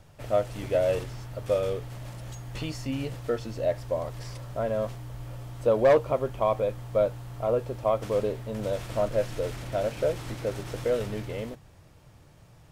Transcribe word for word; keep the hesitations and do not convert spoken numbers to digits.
talk to you guys about P C versus Xbox. I know it's a well-covered topic, but I like to talk about it in the context of Counter-Strike because it's a fairly new game.